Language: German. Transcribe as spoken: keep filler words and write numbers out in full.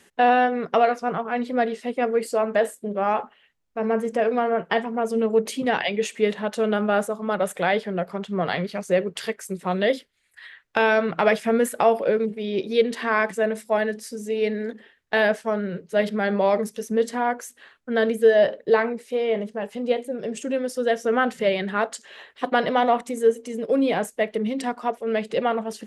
Ähm, aber das waren auch eigentlich immer die Fächer, wo ich so am besten war, weil man sich da irgendwann einfach mal so eine Routine eingespielt hatte und dann war es auch immer das Gleiche und da konnte man eigentlich auch sehr gut tricksen, fand ich. Ähm, aber ich vermisse auch irgendwie jeden Tag seine Freunde zu sehen, äh, von, sag ich mal, morgens bis mittags und dann diese langen Ferien. Ich meine, ich finde jetzt im, im Studium ist so, selbst wenn man Ferien hat, hat man immer noch dieses, diesen Uni-Aspekt im Hinterkopf und möchte immer noch was für